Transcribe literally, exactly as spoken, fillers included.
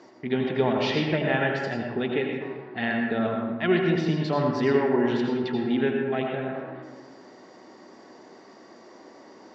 We're going to go on Shape Dynamics and click it, and um, everything seems on zero. We're just going to leave it like that.